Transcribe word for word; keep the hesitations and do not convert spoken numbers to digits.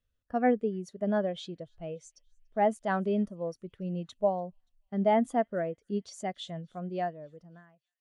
Cover these with another sheet of paste. Press down the intervals between each ball, and then separate each section from the other with a knife.